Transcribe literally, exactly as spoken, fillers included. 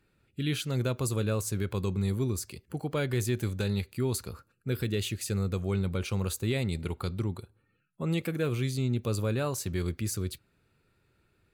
и лишь иногда позволял себе подобные вылазки, покупая газеты в дальних киосках, находящихся на довольно большом расстоянии друг от друга. Он никогда в жизни не позволял себе выписывать